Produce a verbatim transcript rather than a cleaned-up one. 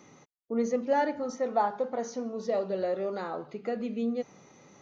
Un esemplare è conservato presso il Museo dell'Aeronautica di Vigna.